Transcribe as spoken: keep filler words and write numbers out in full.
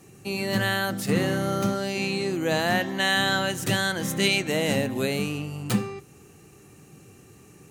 Then I'll tell you right now, it's gonna stay that way.